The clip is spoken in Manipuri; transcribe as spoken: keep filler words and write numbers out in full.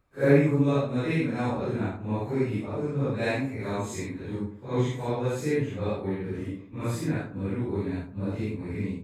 ꯀꯔꯤꯒꯨꯝꯕ ꯃꯇꯩ ꯃꯅꯥꯎ ꯑꯗꯨꯅ ꯃꯈꯣꯏꯒꯤ ꯑꯄꯨꯟꯕ ꯕꯦꯡꯛ ꯑꯦꯀꯥꯎꯟꯠꯁꯤꯡ ꯑꯗꯨ ꯍꯧꯖꯤꯛ ꯐꯥꯎꯕ ꯁꯦꯝꯗ꯭ꯔꯤꯕ ꯑꯣꯏꯔꯕꯗꯤ ꯃꯁꯤꯅ ꯃꯔꯨꯑꯣꯏꯅ ꯃꯇꯦꯡ ꯑꯣꯏꯒꯅꯤ꯫